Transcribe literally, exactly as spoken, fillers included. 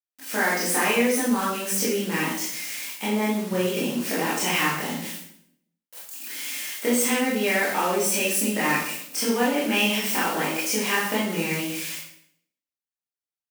for our desires and longings to be met, and then waiting for that to happen. This time of year always takes me back to what it may have felt like to have been Mary